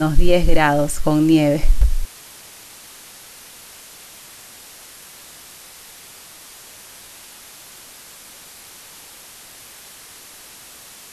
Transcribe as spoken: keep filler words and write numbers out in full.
unos diez grados con nieve.